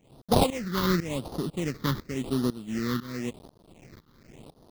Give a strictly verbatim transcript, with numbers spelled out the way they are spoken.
that was one of the sort of frustrations of the viewer, though.